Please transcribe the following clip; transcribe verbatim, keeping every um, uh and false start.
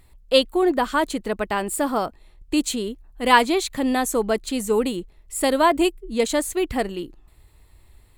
एकूण दहा चित्रपटांसह तिची राजेश खन्नासोबतची जोडी सर्वाधिक यशस्वी ठरली.